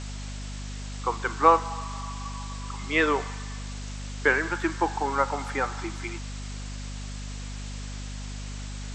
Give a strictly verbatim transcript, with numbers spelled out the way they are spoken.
con temblor, con miedo, pero al mismo tiempo con una confianza infinita.